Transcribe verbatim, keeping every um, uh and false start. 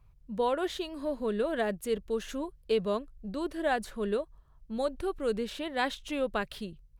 বড় সিংহ হল রাজ্যের পশু এবং দুধরাজ হল মধ্য প্রদেশের রাষ্ট্রীয় পাখি।